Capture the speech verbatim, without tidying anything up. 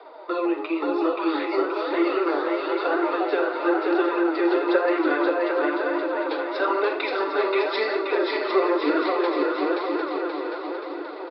Some